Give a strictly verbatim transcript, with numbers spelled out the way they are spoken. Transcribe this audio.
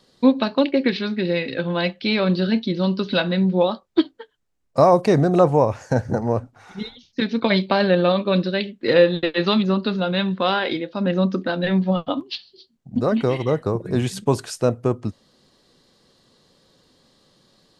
Ou par contre, quelque chose que j'ai remarqué, on dirait qu'ils ont tous la même voix. Ah, ok, même la voix. Moi. Oui, surtout quand ils parlent la langue, on dirait que euh, les hommes, ils ont tous la même voix et les femmes, elles ont toutes la même voix. D'accord, d'accord. Et je suppose que c'est un peuple